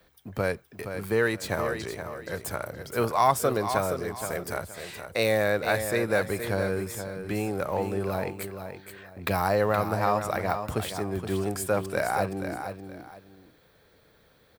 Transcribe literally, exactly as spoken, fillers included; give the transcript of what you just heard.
but, but very challenging, very challenging at times. It was awesome it was and challenging awesome at the same time. time. And, and I say that because, because being the only being like, only, like guy around guy the house, around I got house, pushed I got into pushed doing into stuff doing that I didn't. That I didn't